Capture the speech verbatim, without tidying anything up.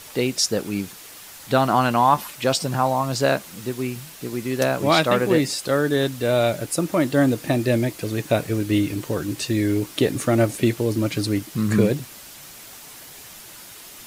dates that we've done on and off. Justin, how long is that? Did we did we do that? Well, we started I think we it. started uh, at some point during the pandemic because we thought it would be important to get in front of people as much as we mm-hmm. could.